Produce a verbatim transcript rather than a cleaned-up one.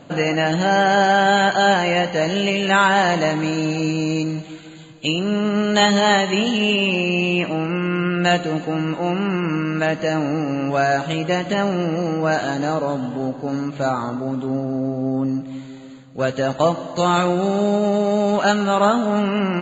جعلناها آية للعالمين إن هذه أمتكم أمة واحدة وأنا ربكم فاعبدون وتقطعوا أمرهم